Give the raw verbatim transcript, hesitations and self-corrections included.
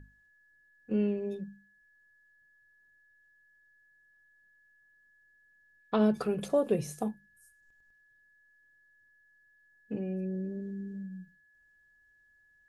음, 아, 그런 투어도 있어? 음,